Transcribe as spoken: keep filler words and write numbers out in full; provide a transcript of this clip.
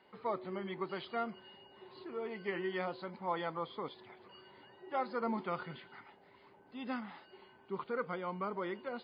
فاطمه میگذاشتم صدای گریه حسن پایم را سست کرد. در زدم و داخل شدم. دیدم دختر پیامبر با یک دست